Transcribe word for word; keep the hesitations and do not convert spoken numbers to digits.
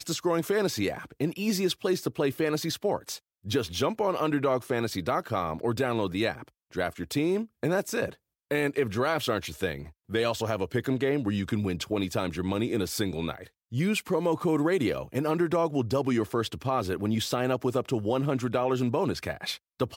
fastest-growing fantasy app and easiest place to play fantasy sports. Just jump on underdog fantasy dot com or download the app, draft your team, and that's it. And if drafts aren't your thing, they also have a pick'em game where you can win twenty times your money in a single night. Use promo code RADIO, and Underdog will double your first deposit when you sign up with up to one hundred dollars in bonus cash. Deposit